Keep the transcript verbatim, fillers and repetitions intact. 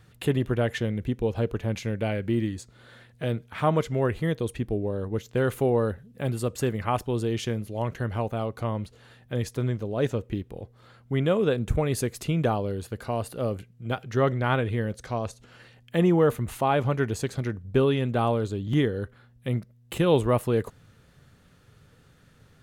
kidney protection to people with hypertension or diabetes, and how much more adherent those people were, which therefore ends up saving hospitalizations, long-term health outcomes, and extending the life of people. We know that in twenty sixteen dollars, the cost of not, drug non-adherence cost anywhere from five hundred to six hundred billion dollars a year and kills roughly a